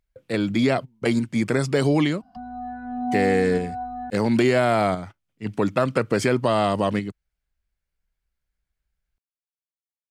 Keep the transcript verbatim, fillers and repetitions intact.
el día veintitrés de julio, que es un día importante, especial para pa mí.